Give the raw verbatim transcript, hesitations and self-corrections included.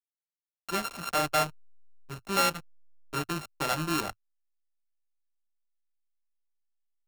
Dia tentang British Columbia.